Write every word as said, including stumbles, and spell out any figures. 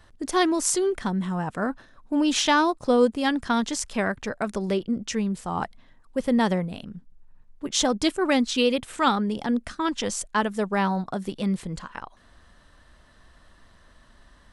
The time will soon come, however, when we shall clothe the unconscious character of the latent dream thought with another name, which shall differentiate it from the unconscious out of the realm of the infantile.